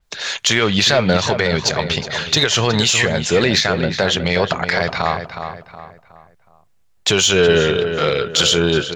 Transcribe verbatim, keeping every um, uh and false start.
只有一扇门后边有奖品，这个时候你选择了一扇门，但是没有打开它，就是呃，只是